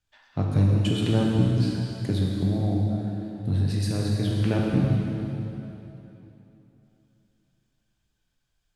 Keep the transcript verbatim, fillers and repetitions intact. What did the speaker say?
Acá hay muchos glampings que son como, no sé si sabes qué es un glamping.